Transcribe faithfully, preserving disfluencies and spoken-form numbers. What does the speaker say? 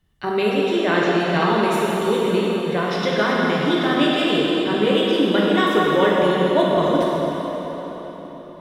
अमेरिकी राजनेताओं में से एक ने राष्ट्रगान नहीं गाने के लिए अमेरिकी महिला फुटबॉल टीम को बहुत